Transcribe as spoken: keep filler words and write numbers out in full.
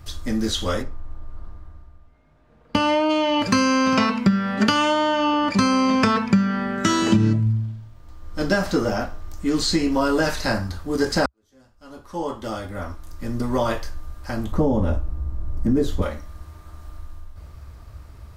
in this way. And after that you'll see my left hand with a tablature and a chord diagram in the right hand corner in this way.